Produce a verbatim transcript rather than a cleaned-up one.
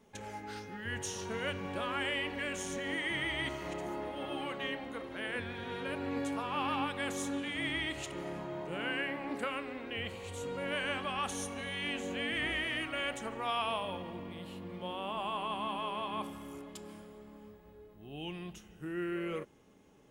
Schütze dein Gesicht vor dem grellen Tageslicht, denk an nichts mehr, was die Seele traurig macht, und hör